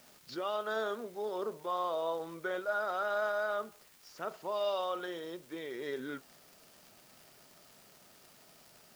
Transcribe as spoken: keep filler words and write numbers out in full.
canım kurban belem sefali dil